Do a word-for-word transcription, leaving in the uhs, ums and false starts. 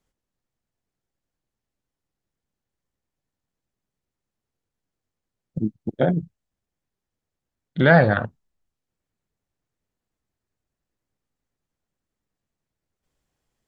لا، لا يا عم.